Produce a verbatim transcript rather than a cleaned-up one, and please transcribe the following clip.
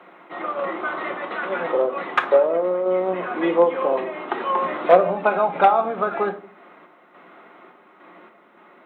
E voltamos. Agora vamos pegar um carro e vai coisa.